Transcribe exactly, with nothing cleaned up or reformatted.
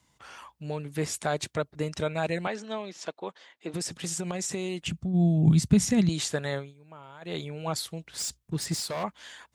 uma universidade para poder entrar na área, mas não, isso sacou? E você precisa mais ser, tipo, especialista, né, em uma área, em um assunto s- por si só,